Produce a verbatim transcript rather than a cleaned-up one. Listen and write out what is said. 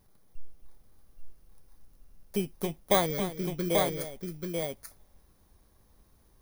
Ты тупая, ты, блядь, ты, блядь.